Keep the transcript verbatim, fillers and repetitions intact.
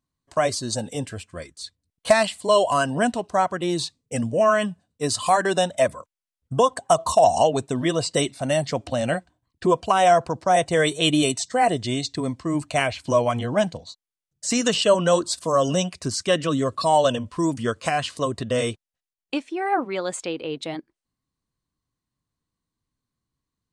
prices and interest rates. Cash flow on rental properties in Warren is harder than ever. Book a call with the Real Estate Financial Planner to apply our proprietary eighty-eight strategies to improve cash flow on your rentals. See the show notes for a link to schedule your call and improve your cash flow today. If you're a real estate agent,